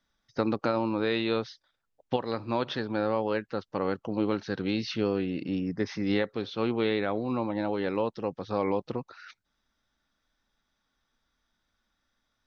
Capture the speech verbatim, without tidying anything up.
estando cada uno de ellos. Por las noches me daba vueltas para ver cómo iba el servicio y, y decidía, pues hoy voy a ir a uno, mañana voy al otro, pasado al otro.